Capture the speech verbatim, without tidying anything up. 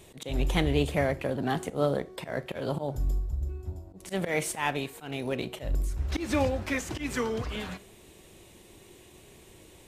Jamie Kennedy character, the Matthew Lillard character, the whole... It's a very savvy, funny, witty kids. Schizo, che schizo in...